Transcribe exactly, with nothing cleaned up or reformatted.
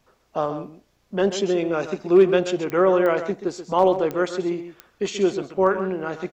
um, mentioning, I think Louis mentioned it earlier, I think this model diversity issue is important, and I think